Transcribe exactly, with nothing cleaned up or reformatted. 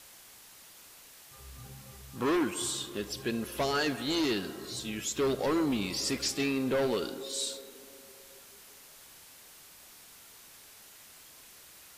Bruce, it's been five years. You still owe me sixteen dollars.